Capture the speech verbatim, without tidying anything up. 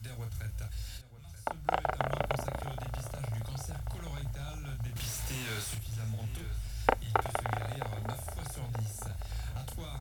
des retraites. Mars Bleu est un mois consacré au dépistage du cancer colorectal, dépisté suffisamment tôt. Il peut se guérir neuf fois sur dix. À toi.